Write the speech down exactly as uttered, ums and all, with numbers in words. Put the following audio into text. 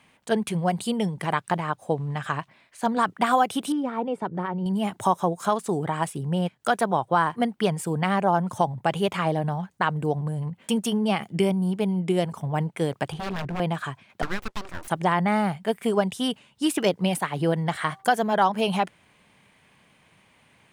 จนถึงวันที่หนึ่งกรกฎาคมนะคะสำหรับดาวอาทิตย์ที่ย้ายในสัปดาห์นี้เนี่ยพอเขาเข้าสู่ราศีเมษก็จะบอกว่ามันเปลี่ยนสู่หน้าร้อนของประเทศไทยแล้วเนาะตามดวงเมืองจริงๆเนี่ยเดือนนี้เป็นเดือนของวันเกิดประเทศเราด้วยนะคะแต่ว่าสัปดาห์หน้าก็คือวันที่ยี่สิบเอ็ดเมษายนนะคะก็จะมาร้องเพลงแฮป